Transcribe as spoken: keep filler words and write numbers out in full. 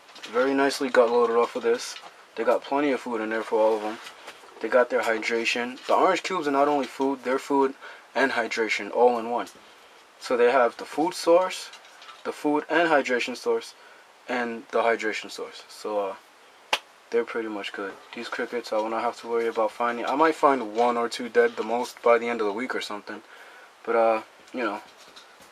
Very nicely gut loaded off of this. They got plenty of food in there for all of them. They got their hydration. The orange cubes are not only food, they're food and hydration all in one. So they have the food source, the food and hydration source, and the hydration source. So uh, they're pretty much good. These crickets I will not have to worry about finding. I might find one or two dead the most by the end of the week or something. But uh, you know,